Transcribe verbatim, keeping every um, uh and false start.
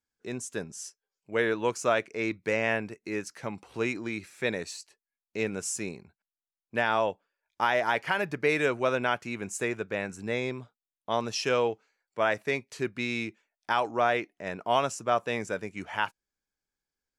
instance where it looks like a band is completely finished in the scene. Now, I, I kind of debated whether or not to even say the band's name on the show, but I think to be outright and honest about things, I think you have to.